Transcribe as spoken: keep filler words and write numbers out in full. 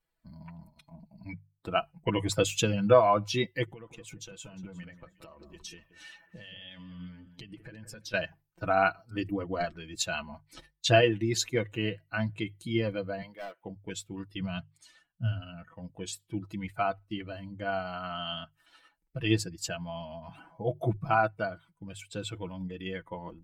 tra quello che sta succedendo oggi e quello che è successo nel duemilaquattordici. Ehm, che differenza c'è tra le due guerre, diciamo? C'è il rischio che anche Kiev venga con quest'ultima, eh, con quest'ultimi fatti venga presa, diciamo, occupata, come è successo con l'Ungheria e con,